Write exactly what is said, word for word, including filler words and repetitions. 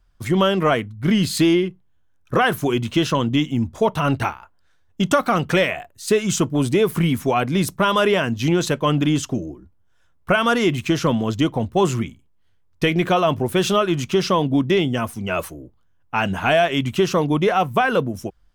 of human rights gree say right for education dey importanter. E talk am clear say e suppose dey free for at least primary and junior secondary school. Primary education must dey compulsory. Technical and professional education go dey nyafu nyafu, and higher education go dey available for